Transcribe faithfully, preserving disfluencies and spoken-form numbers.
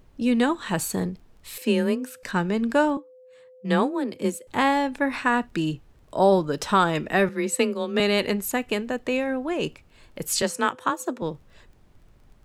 You know, Hassan, feelings come and go. No one is ever happy all the time, every single minute and second that they are awake. It's just not possible.